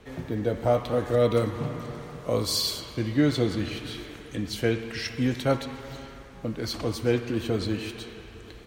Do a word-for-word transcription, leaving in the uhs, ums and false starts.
den der Pater gerade aus religiöser Sicht ins Feld gespielt hat und es aus weltlicher Sicht